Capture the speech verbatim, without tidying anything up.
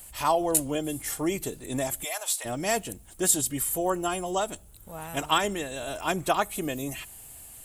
How were women treated in Afghanistan? Imagine, this is before nine eleven. Wow. And I'm, uh, I'm documenting